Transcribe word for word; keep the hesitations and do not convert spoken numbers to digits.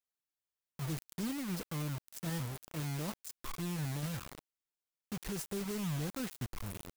the humans on the planet are not supreme now because they will never supreme.